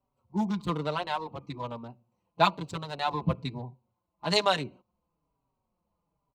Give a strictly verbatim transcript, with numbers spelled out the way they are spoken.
Google சொல்றதெல்லாம் ஞாபகப்படுத்திக்குவோம், நம்ம doctor சொன்னதை ஞாபகப்படுத்திக்குவோம். அதே மாதிரி